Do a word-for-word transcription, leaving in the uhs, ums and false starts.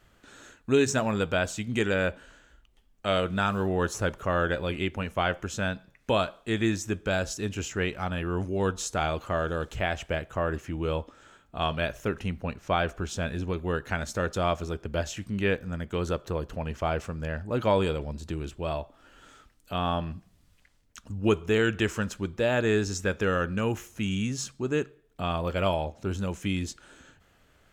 Really, it's not one of the best. You can get a, a non-rewards type card at like eight point five percent, but it is the best interest rate on a rewards style card or a cashback card, if you will, um, at thirteen point five percent is what, where it kind of starts off as like the best you can get, and then it goes up to like twenty-five from there, like all the other ones do as well. Um, what their difference with that is, is that there are no fees with it, uh, like at all. There's no fees.